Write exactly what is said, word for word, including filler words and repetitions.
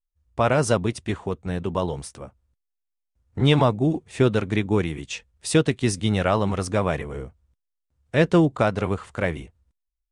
Пора забыть пехотное дуболомство. Не могу, Федор Григорьевич, все-таки с генералом разговариваю. Это у кадровых в крови.